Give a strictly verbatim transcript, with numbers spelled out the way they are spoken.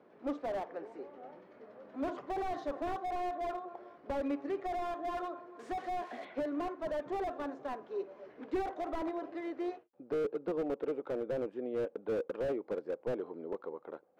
موږ ته راکړل سي. موږ خپله شفافه رایه غواړو، بایومتریکه رایه غواړو، ځکه هلمند په دا ټول افغانستان کې ډېر قرباني ورکړي دي. د دغو مترجو کاندیدانو ځینې د رایو پر زیاتوالي هم نیوکه وکړه.